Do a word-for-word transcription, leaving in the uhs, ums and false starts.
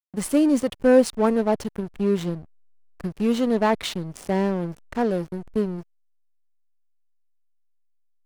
The scene is at first one of utter confusion, confusion of action, sounds, colours, and things.